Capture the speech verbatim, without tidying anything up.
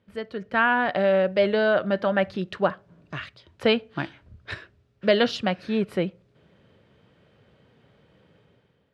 disait tout le temps, euh, ben là, mettons, maquille-toi. Arc. Tu sais? Ouais. Ben là, je suis maquillée, tu sais.